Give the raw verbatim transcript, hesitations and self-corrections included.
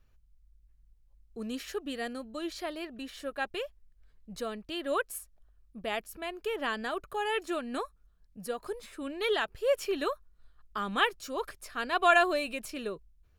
উনিশশো বিরানব্বই সালের বিশ্বকাপে জন্টি রোডস ব্যাটসম্যানকে রান আউট করার জন্য যখন শূন্যে লাফিয়েছিল, আমার চোখ ছানাবড়া হয়ে গেছিল।